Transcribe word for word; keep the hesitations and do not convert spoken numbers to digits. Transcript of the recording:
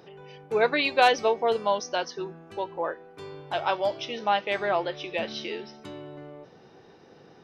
Whoever you guys vote for the most, that's who will court. I, I won't choose my favorite, I'll let you guys choose.